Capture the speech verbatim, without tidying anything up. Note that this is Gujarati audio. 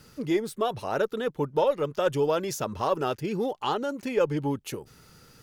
ગેમ્સમાં ભારતને ફૂટબોલ રમતા જોવાની સંભાવનાથી હું આનંદથી અભિભૂત છું.